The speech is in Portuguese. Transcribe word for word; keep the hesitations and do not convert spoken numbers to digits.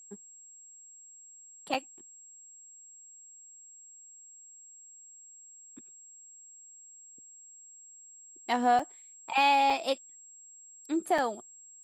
Quer... Aham. É, e- então,